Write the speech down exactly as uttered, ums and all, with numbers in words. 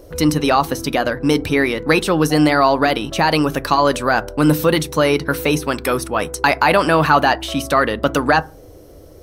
into the office together, mid-period. Rachel was in there already, chatting with a college rep. When the footage played, her face went ghost white. I, I don't know how that she started, but the rep